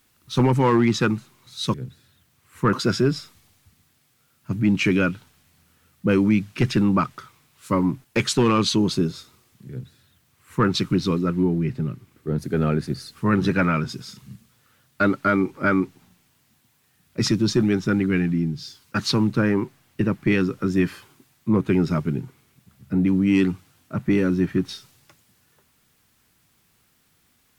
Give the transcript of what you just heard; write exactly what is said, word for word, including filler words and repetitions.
some of our recent successes have been triggered by we getting back from external sources yes. forensic results that we were waiting on. Forensic analysis. Forensic analysis. And and and I say to Saint Vincent and the Grenadines, at some time it appears as if nothing is happening. And the wheel appears as if it's